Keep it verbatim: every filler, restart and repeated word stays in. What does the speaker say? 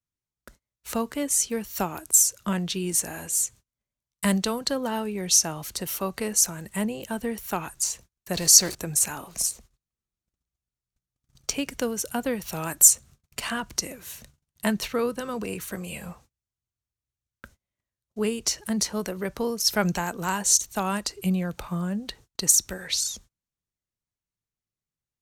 Focus your thoughts on Jesus, and don't allow yourself to focus on any other thoughts that assert themselves. Take those other thoughts captive and throw them away from you. Wait until the ripples from that last thought in your pond disperse.